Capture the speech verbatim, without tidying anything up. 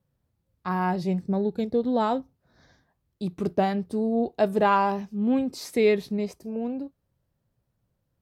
há gente maluca em todo lado e, portanto, haverá muitos seres neste mundo